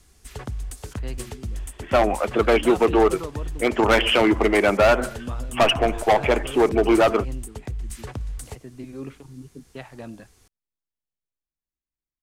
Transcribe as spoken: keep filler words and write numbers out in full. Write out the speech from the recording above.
Então, através do elevador entre o resto do chão e o primeiro andar, faz com que qualquer pessoa de mobilidade